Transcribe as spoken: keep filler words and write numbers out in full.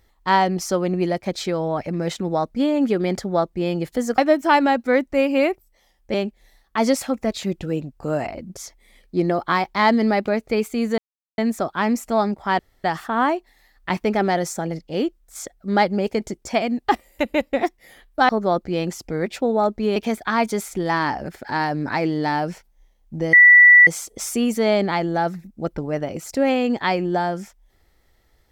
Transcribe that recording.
Um, so when we look at your emotional well-being, your mental well-being, your physical, by the time my birthday hits, then I just hope that you're doing good. You know, I am in my birthday season, so I'm still on quite a high. I think I'm at a solid eight, might make it to ten. But well-being, spiritual well-being, because I just love, um, I love this season. I love what the weather is doing. I love